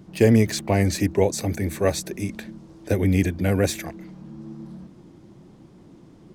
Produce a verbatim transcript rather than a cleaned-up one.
Jamie explains he brought something for us to eat, that we needed no restaurant.